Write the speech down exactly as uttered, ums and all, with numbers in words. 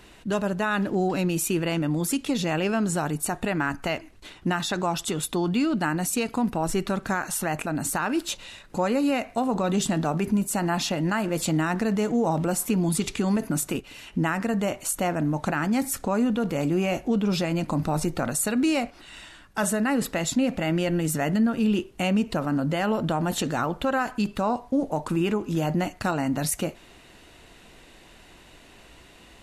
Dobar dan, u emisiji Vreme muzike želi vam Zorica Premate. Naša gošća u studiju danas je kompozitorka Svetlana Savić, koja je ovogodišnja dobitnica naše najveće nagrade u oblasti muzičke umetnosti, nagrade Stevan Mokranjac, koju dodeljuje Udruženje kompozitora Srbije, a za najuspešnije premijerno izvedeno ili emitovano delo domaćeg autora, i to u okviru jedne kalendarske